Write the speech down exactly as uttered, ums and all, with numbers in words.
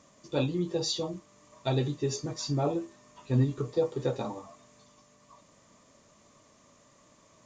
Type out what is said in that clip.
La principale limitation à la vitesse maximale qu'un hélicoptère peut atteindre.